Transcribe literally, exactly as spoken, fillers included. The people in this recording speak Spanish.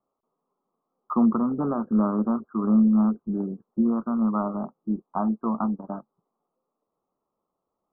Comprende las laderas sureñas de Sierra Nevada y Alto Andarax.